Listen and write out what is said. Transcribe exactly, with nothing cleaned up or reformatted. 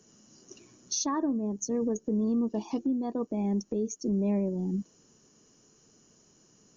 Shadowmancer was the name of a heavy metal band based in Maryland.